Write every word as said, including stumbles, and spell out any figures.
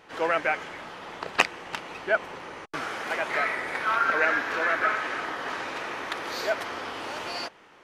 Go around back. Yep. I got that. Around, go around back. Yep.